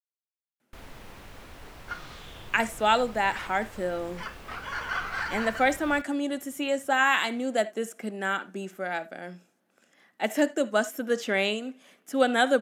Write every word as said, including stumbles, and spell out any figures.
I swallowed that hard pill. And the first time I commuted to C S I, I knew that this could not be forever. I took the bus to the train to another